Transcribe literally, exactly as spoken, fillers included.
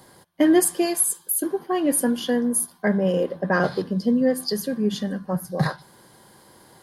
In this case, simplifying assumptions are made about the continuous distribution of possible outcomes.